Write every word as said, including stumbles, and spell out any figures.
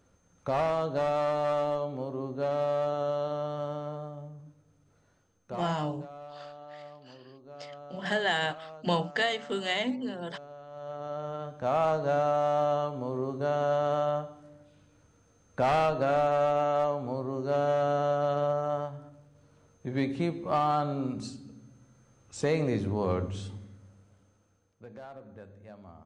కాగా Muruga Wow. Hay là một cái phương án Kaga muruga Kaga muruga. If we keep on saying these words, the god of death, Yama,